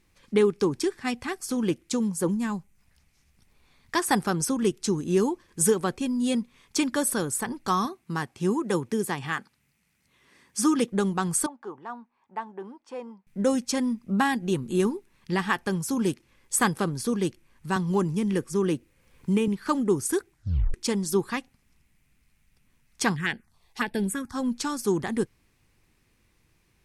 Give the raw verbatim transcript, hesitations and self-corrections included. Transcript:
đều tổ chức khai thác du lịch chung giống nhau. Các sản phẩm du lịch chủ yếu dựa vào thiên nhiên trên cơ sở sẵn có mà thiếu đầu tư dài hạn. Du lịch đồng bằng sông Cửu Long đang đứng trên đôi chân ba điểm yếu là hạ tầng du lịch, sản phẩm du lịch và nguồn nhân lực du lịch, nên không đủ sức chân du khách. Chẳng hạn, hạ tầng giao thông cho dù đã được